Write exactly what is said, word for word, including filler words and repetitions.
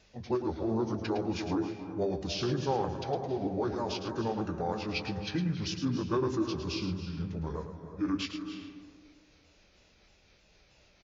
who played a horrific job as Rick, while at the same time, top-level White House economic advisors continue to spin the benefits of the soon-to-be implemented. Yet it's